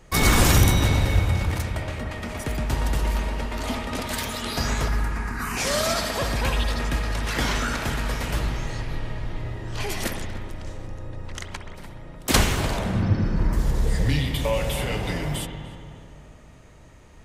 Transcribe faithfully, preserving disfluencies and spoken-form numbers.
Meet our champions.